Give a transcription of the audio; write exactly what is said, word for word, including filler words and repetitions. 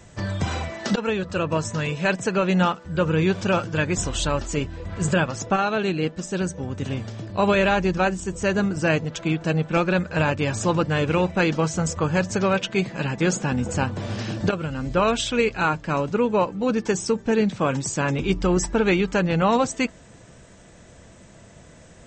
Dobro jutro, Bosno i Hercegovino. Dobro jutro, dragi slušaoci. Zdravo spavali, lijepo se razbudili. Ovo je Radio dvadeset sedam, zajednički jutarnji program Radija Slobodna Evropa i bosansko-hercegovačkih radiostanica. Dobro nam došli, a kao drugo, budite super informisani i to uz prve jutarnje novosti